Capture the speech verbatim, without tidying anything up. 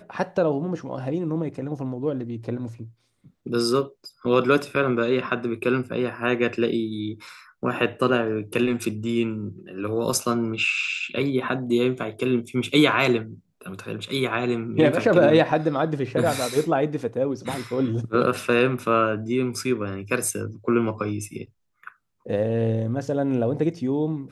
حتى لو هم مش مؤهلين ان هم يتكلموا في الموضوع اللي بيتكلموا فيه. بالظبط، هو دلوقتي فعلا بقى اي حد بيتكلم في اي حاجة تلاقي واحد طالع بيتكلم في الدين اللي هو اصلا مش اي حد ينفع يتكلم فيه، مش اي عالم. انت متخيل؟ مش اي عالم يا ينفع باشا بقى اي يتكلم. حد معدي في الشارع بقى بيطلع يدي فتاوي صباح الفل. فاهم؟ فدي مصيبة يعني، كارثة بكل المقاييس يعني. آه مثلا لو انت جيت يوم